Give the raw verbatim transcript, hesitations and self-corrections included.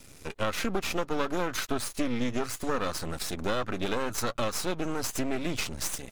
ошибочно полагают, что стиль лидерства раз и навсегда определяется особенностями личности,